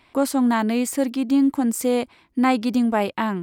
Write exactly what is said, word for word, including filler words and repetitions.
गसंनानै सोरगिदिं खनसे नाइगिदिंबाय आं।